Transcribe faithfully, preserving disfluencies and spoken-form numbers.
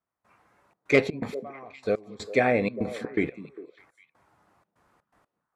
Getting faster was gaining freedom.